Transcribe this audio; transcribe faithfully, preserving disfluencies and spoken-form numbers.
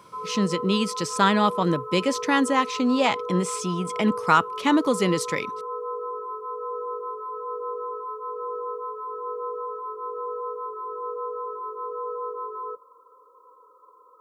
it needs to sign off on the biggest transaction yet in the seeds and crop chemicals industry.